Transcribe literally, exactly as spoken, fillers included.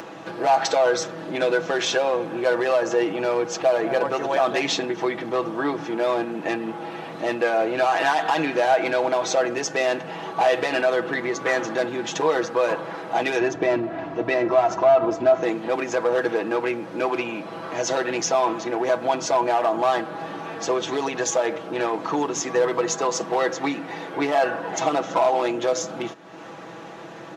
rock stars, you know, their first show, you got to realize that, you know, it's got to, you got to build the foundation before you can build the roof, you know, and, and, and uh, you know, and I, I knew that, you know, when I was starting this band. I had been in other previous bands and done huge tours, but I knew that this band, the band Glass Cloud, was nothing. Nobody's ever heard of it. Nobody, nobody has heard any songs. You know, we have one song out online. So it's really just like, you know, cool to see that everybody still supports. We, we had a ton of following just before.